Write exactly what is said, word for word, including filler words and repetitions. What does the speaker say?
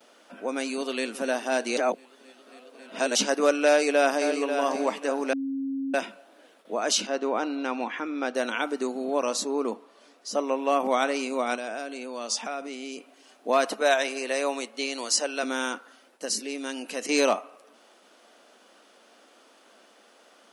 ومن يضلل فلا هادي له. هل أشهد أن لا إله إلا الله وحده لا شريك له، وأشهد أن محمدا عبده ورسوله صلى الله عليه وعلى آله وأصحابه وأتباعه إلى يوم الدين وسلم تسليما كثيرا.